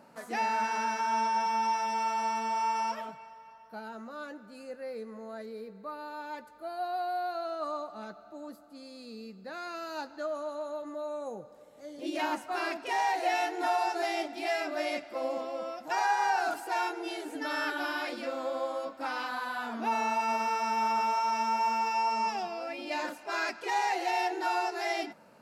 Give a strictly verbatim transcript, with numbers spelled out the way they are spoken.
Kaman dire mo'y bat ko at пусти додому. Я спокоен, новой девику, а сам не знаю кому. Я спокоен, новой